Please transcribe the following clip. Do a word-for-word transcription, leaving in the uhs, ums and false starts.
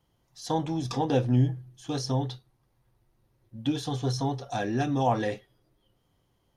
cent douze Grande Avenue, soixante, deux cent soixante à Lamorlaye